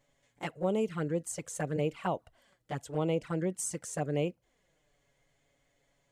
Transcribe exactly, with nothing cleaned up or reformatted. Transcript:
at one eight hundred six seven eight HELP. That's one eight hundred six seven eight